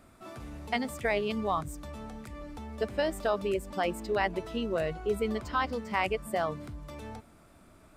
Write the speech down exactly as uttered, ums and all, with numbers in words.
An Australian wasp. The first obvious place to add the keyword is in the title tag itself.